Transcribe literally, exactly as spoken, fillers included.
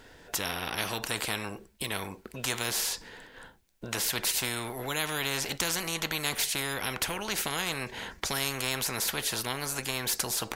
Uh, I hope they can, you know, give us the Switch two or whatever it is. It doesn't need to be next year. I'm totally fine playing games on the Switch as long as the games still support